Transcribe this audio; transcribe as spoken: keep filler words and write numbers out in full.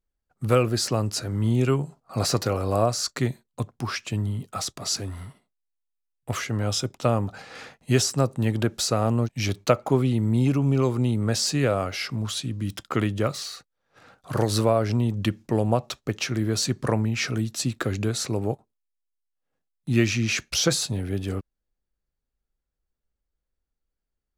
velvyslance míru, hlasatele lásky, odpuštění a spasení. Ovšem já se ptám, je snad někde psáno, že takový mírumilovný mesiáš musí být kliďas, rozvážný diplomat, pečlivě si promýšlející každé slovo? Ježíš přesně věděl,